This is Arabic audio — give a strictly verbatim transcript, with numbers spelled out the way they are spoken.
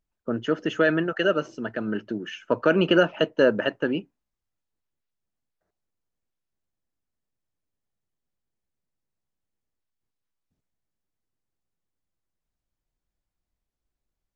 كنت شفت شوية منه كده بس ما كملتوش. فكرني كده في حتة بحتة بيه.